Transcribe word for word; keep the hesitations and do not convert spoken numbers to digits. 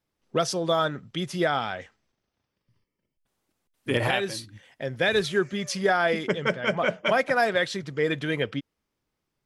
Wrestled on B T I. It that is, and that is your B T I impact. Mike and I have actually debated doing a B